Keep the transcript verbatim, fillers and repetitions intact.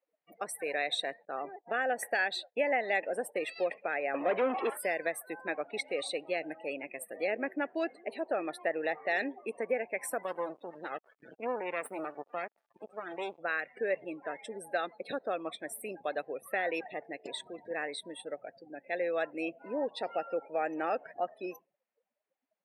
Asztélyra esett a választás. Jelenleg az asztélyi sportpályán vagyunk, itt szerveztük meg a kistérség gyermekeinek ezt a gyermeknapot. Egy hatalmas területen, itt a gyerekek szabadon tudnak jól érezni magukat. Itt van légvár, körhinta, csúszda, egy hatalmas nagy színpad, ahol felléphetnek és kulturális műsorokat tudnak előadni. Jó csapatok vannak, akik